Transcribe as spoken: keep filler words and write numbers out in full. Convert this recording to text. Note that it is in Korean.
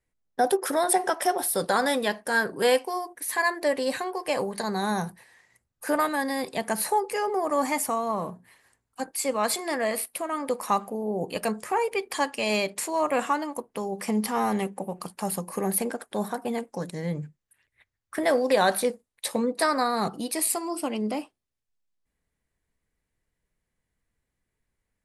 나도 그런 생각 해봤어. 나는 약간 외국 사람들이 한국에 오잖아. 그러면은 약간 소규모로 해서 같이 맛있는 레스토랑도 가고 약간 프라이빗하게 투어를 하는 것도 괜찮을 것 같아서 그런 생각도 하긴 했거든. 근데 우리 아직 젊잖아. 이제 스무 살인데?